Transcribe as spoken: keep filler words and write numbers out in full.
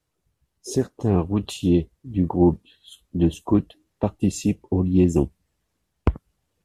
Certains routiers du groupe de scouts participent aux liaisons.